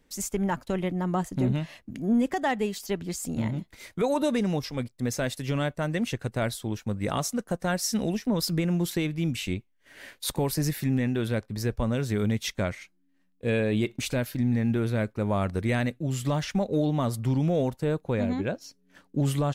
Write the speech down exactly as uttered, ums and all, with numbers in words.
sistemin aktörlerinden bahsediyorum. Hı hı. Ne kadar değiştirebilirsin yani. Hı hı. Ve o da benim hoşuma gitti. Mesela işte Jonathan demiş ya katarsis oluşmadı diye. Aslında katarsisin oluşmaması benim bu sevdiğim bir şey. Scorsese filmlerinde özellikle biz hep anarız ya, öne çıkar. Ee, yetmişler filmlerinde özellikle vardır. Yani uzlaşma olmaz. Durumu ortaya koyar, hı hı, biraz. Uzlaşma